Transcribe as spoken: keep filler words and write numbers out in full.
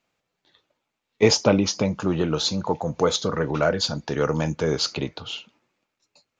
Esta lista incluye los cinco compuestos regulares anteriormente descritos.